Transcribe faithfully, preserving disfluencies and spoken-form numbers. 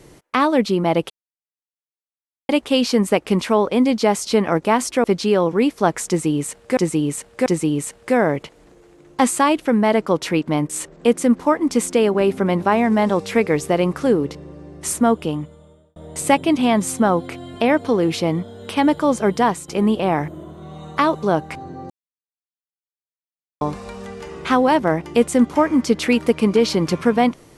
Allergy medications. Medications that control indigestion or gastroesophageal reflux disease, G E R D disease, G E R D disease, G E R D. Aside from medical treatments, it's important to stay away from environmental triggers that include smoking, secondhand smoke, air pollution, chemicals or dust in the air. Outlook. However, it's important to treat the condition to prevent